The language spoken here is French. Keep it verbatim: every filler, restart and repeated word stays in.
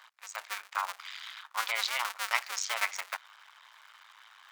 ça peut pardon, engager un contact aussi avec cette personne.